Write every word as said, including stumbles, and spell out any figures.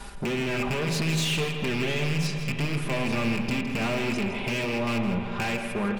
When the horses shook the reins, dew falls on the deep valleys and hail on the high forts.